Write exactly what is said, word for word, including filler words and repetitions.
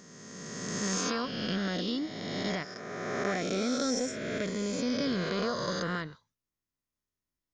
Mardin, Irak, por aquel entonces perteneciente al Imperio Otomano.